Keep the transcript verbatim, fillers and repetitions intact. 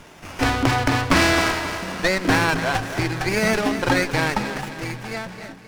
De nada sirvieron regaños ni viajes.